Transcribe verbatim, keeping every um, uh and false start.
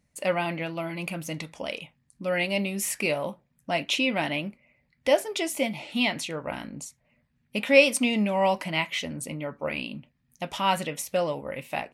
around your learning comes into play. Learning a new skill, like chi running, doesn't just enhance your runs. It creates new neural connections in your brain, a positive spillover effect.